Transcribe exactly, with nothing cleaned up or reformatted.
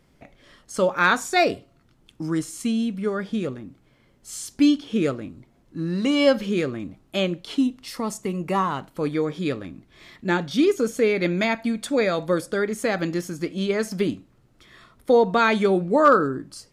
So I say, receive your healing, speak healing, live healing, and keep trusting God for your healing. Now, Jesus said in Matthew twelve, verse thirty-seven, this is the E S V, for by your words